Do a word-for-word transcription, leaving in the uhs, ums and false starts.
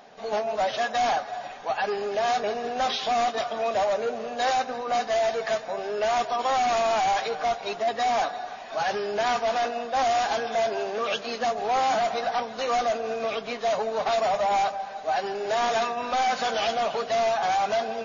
منهم رشدا وأنا منا الصالحون ومنا دون ذلك كنا طرائق قددا وأنا ظننا أن لن نعجز الله في الأرض ولن نعجزه هربا وأنا لما سمعنا الهدى آمنا